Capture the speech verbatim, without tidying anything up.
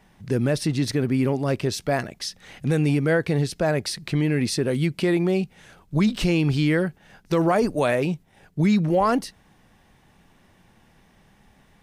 The message is going to be, you don't like Hispanics. And then the American Hispanics community said, are you kidding me? We came here the right way. We want